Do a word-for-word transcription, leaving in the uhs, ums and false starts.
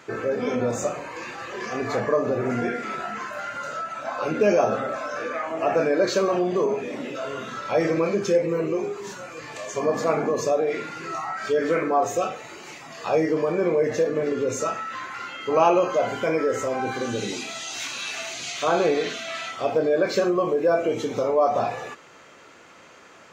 ప్రయత్నం చేస్తా అని చెప్పడం జరిగింది. అంతేకాదు అతని ఎలక్షన్ల ముందు ఐదు మంది చైర్మన్లు సంవత్సరానికి ఒకసారి చైర్మన్ మారుస్తా, ఐదు మందిని వైస్ చైర్మన్లు చేస్తా, కులాలకు అతీతంగా చేస్తామని చెప్పడం జరిగింది. కానీ అతని ఎలక్షన్లో మెజార్టీ వచ్చిన తర్వాత